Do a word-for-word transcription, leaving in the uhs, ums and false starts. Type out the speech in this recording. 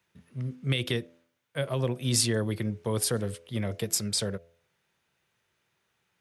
make it a little easier, we can both sort of, you know, get some sort of